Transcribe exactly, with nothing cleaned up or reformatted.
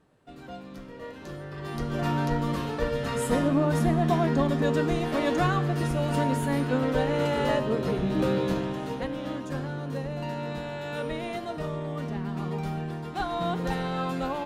Sailor boy, sailor boy, don't appeal to me, for you drowned fifty souls when you sank a red berry. And you drowned them in the low down, low down, low